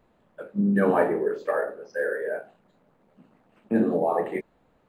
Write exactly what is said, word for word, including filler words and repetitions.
I have no idea where to start in this area. And in a lot of cases,